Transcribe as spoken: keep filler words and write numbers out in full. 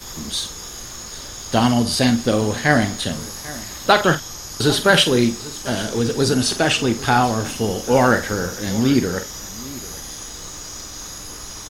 Donald Xantho Harrington. Doctor was especially uh, was was an especially powerful orator and leader.